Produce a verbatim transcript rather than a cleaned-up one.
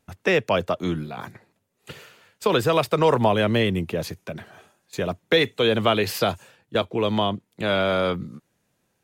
teepaita yllään. Se oli sellaista normaalia meininkiä sitten siellä peittojen välissä ja kuulemma öö,